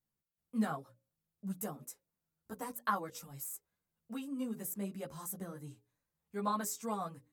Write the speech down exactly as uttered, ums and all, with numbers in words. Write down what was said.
No, we don't. But that's our choice. We knew this may be a possibility. Your mom is strong,